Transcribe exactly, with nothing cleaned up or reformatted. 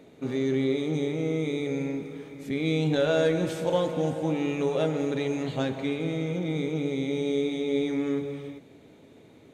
فيها يفرق كل أمر حكيم